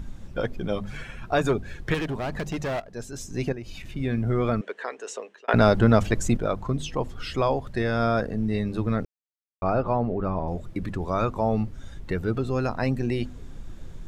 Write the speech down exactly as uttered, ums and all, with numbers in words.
Ja, genau. Also Periduralkatheter, das ist sicherlich vielen Hörern bekannt, das ist so ein kleiner, dünner, flexibler Kunststoffschlauch, der in den sogenannten Epiduralraum oder auch Epiduralraum der Wirbelsäule eingelegt